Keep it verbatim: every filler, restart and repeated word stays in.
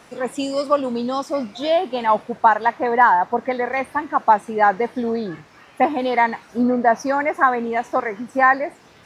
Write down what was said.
residuos voluminosos lleguen a ocupar la quebrada porque le restan capacidad de fluir. Se generan inundaciones, avenidas torrenciales